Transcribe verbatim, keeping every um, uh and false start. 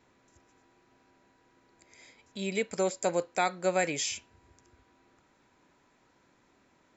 или просто вот так говоришь